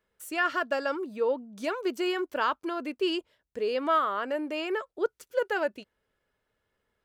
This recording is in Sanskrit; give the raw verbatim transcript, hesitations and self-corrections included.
अस्याः दलं योग्यं विजयं प्राप्नोदिति प्रेमा आनन्देन उत्प्लुतवती।